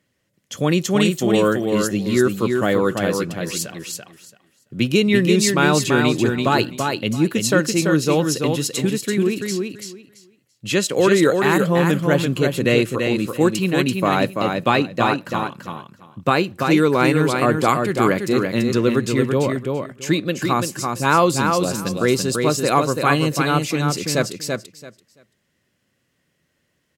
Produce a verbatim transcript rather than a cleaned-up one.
twenty twenty-four is the year for prioritizing yourself. Begin your new smile journey with Byte, and you could start seeing results in just two to three weeks. Just order your at-home impression kit today for only fourteen ninety-five at byte dot com. Byte clear liners are doctor-directed and delivered to your door. Treatment costs thousands less than braces, plus they offer financing options, except...